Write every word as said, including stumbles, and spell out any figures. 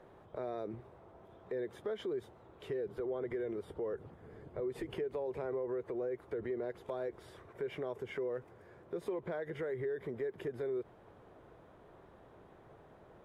um, and especially kids that want to get into the sport. Uh, we see kids all the time over at the lake with their B M X bikes, fishing off the shore. This little package right here can get kids into the